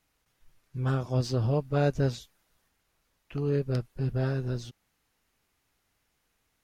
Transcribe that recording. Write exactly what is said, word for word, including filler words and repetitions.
مغازه‌ها بعد از دو به بعد از